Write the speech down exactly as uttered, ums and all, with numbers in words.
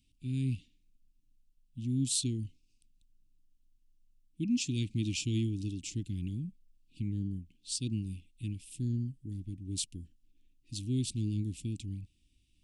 I... You, sir. Wouldn't you like me to show you a little trick I know? He murmured, suddenly, in a firm, rapid whisper, his voice no longer faltering.